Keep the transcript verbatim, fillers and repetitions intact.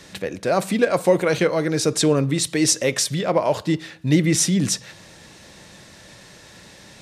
Welt. Ja, viele erfolgreiche Organisationen wie SpaceX, wie aber auch die Navy Seals